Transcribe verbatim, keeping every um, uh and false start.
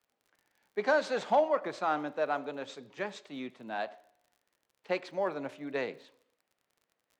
Because this homework assignment that I'm going to suggest to you tonight takes more than a few days.